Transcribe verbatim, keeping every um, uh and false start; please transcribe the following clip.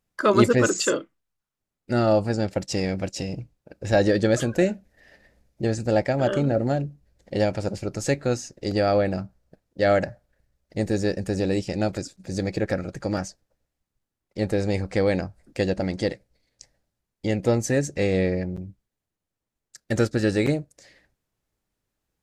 ¿Cómo Y se pues, parchó? no, pues me parché, me parché. O sea, yo, yo me senté, yo me senté en la cama, tin, Ah, normal. Ella me pasó los frutos secos y yo, ah, bueno, ¿y ahora? Y entonces, yo- entonces yo le dije, no, pues, pues yo me quiero quedar un ratico más. Y entonces me dijo que bueno, que ella también quiere. Y entonces, eh, entonces pues yo llegué